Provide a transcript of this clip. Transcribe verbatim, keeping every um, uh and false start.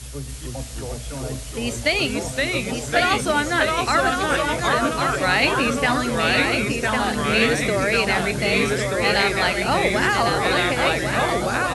These things, these things, but also I'm not art, right? He's telling me, he's telling me the story and everything, and I'm like, oh wow, okay, wow, wow.